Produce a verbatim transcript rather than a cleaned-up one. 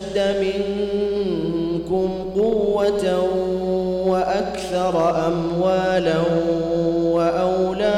منكم قوة وأكثر أموالا وأولادا